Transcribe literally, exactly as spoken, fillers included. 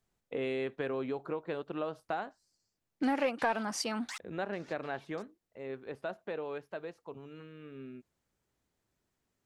Eh, pero yo creo que de otro lado estás. Una reencarnación. Una reencarnación. Eh, estás, pero esta vez con un